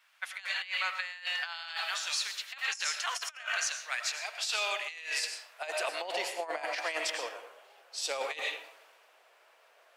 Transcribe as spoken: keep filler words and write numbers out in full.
I forgot the name of it. Uh, no, switch episode. Tell us about episode. Right. So episode is uh, it's a multi-format transcoder. So it